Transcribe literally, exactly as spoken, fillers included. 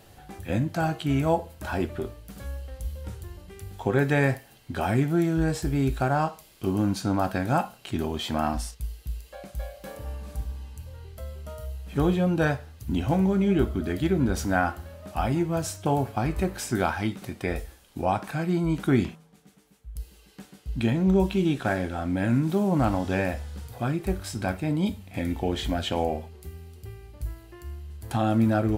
エンターキーをタイプ。これで外部 ユーエスビー から Ubuntu までが起動します。標準で日本語入力できるんですが、アイバス と ファイテックス が入ってて分かりにくい。言語切り替えが面倒なので ファイテックス だけに変更しましょう。ターミナル